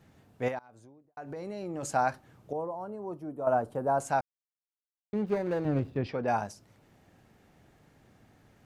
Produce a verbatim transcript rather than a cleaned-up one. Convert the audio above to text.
به افزود در بین این نسخ قرآنی وجود دارد که در صفحه این جمله نوشته شده است: